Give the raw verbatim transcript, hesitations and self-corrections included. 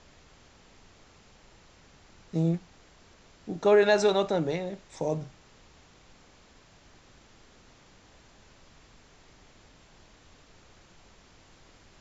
Sim. O Curry lesionou também, né? Foda.